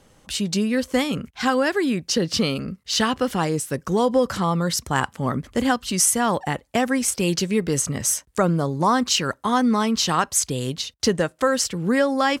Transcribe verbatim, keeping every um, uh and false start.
You do your thing, however you cha-ching. Shopify is the global commerce platform that helps you sell at every stage of your business. From the launch your online shop stage to the first real-life